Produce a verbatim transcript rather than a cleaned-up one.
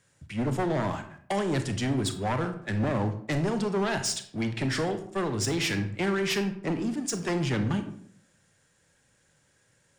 Beautiful lawn. All you have to do is water and mow, and they'll do the rest. Weed control, fertilization, aeration, and even some things you might